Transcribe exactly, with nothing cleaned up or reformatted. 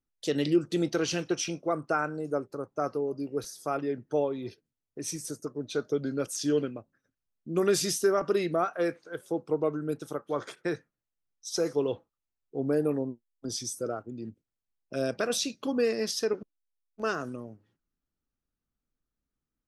che negli ultimi trecentocinquanta anni dal Trattato di Westfalia in poi esiste questo concetto di nazione, ma non esisteva prima e, e fu, probabilmente fra qualche secolo o meno non esisterà. Quindi, eh, però sì, come essere umano.